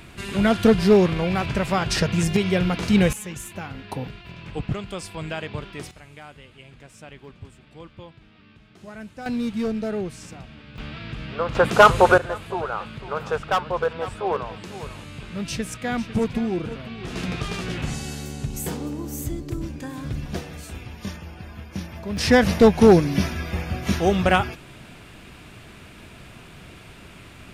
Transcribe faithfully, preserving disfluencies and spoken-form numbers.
Un altro giorno, un'altra faccia, ti svegli al mattino e sei stanco. O pronto a sfondare porte sprangate e a incassare colpo su colpo? quaranta anni di onda rossa. Non c'è scampo per nessuna, non c'è scampo per nessuno. Non c'è scampo tour. Sono seduta. Concerto con Ombra